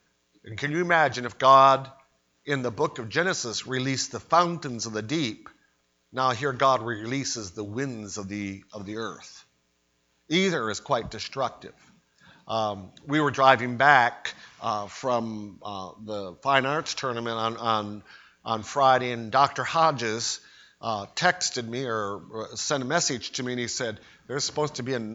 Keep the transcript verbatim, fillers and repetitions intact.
And can you imagine if God, in the book of Genesis, released the fountains of the deep, now here God releases the winds of the, of the earth. Either is quite destructive. Um, we were driving back uh, from uh, the Fine Arts Tournament on, on, on Friday, and Doctor Hodges uh, texted me or sent a message to me, and he said, there's supposed to be a